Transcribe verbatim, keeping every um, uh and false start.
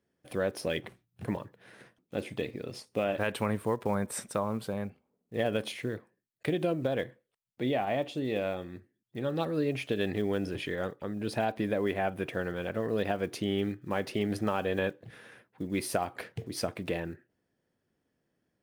threats. Like, come on. That's ridiculous. But had twenty-four points. That's all I'm saying. Yeah, that's true. Could have done better. But yeah, I actually, um, you know, I'm not really interested in who wins this year. I'm, I'm just happy that we have the tournament. I don't really have a team. My team's not in it. We, we suck. We suck again.